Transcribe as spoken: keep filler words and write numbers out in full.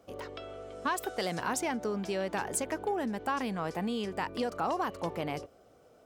Haastattelemme asiantuntijoita sekä kuulemme tarinoita niiltä, jotka ovat kokeneet